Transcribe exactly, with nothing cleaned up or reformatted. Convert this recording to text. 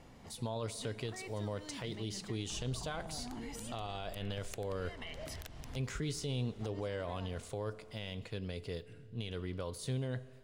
smaller circuits or more tightly squeezed shim stacks, uh, and therefore increasing the wear on your fork and could make it need a rebuild sooner.